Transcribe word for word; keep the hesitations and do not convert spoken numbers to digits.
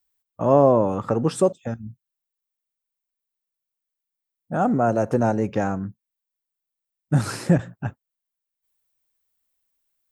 اه، خربوش سطح يعني. يا عم قلقتنا عليك يا عم.